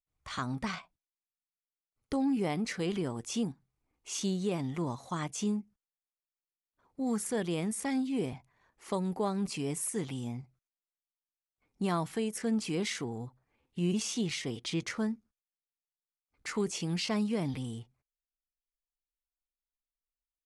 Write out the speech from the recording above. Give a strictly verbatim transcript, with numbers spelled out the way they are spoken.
唐代。东园垂柳径，西砚落花津。雾色连三月，风光绝四林。鸟飞村绝暑，鱼戏水之春。初晴山院里，